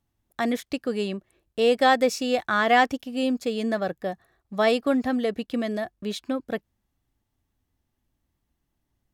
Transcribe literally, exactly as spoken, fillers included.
അനുഷ്ഠിക്കുകയും ഏകാദശിയെ ആരാധിക്കുകയും ചെയ്യുന്നവർക്ക് വൈകുണ്ഠം ലഭിക്കുമെന്ന് വിഷ്ണു പ്രഖ്യാപിച്ചിട്ടുണ്ട്.